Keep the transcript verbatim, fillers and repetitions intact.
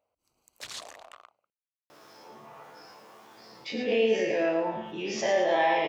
Two days ago, you said that I